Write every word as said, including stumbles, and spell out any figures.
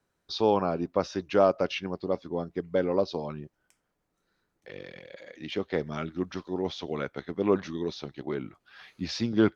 persona di passeggiata cinematografico anche bello la Sony, e dice ok, ma il gioco grosso qual è? Perché per loro il gioco grosso è anche quello. Il single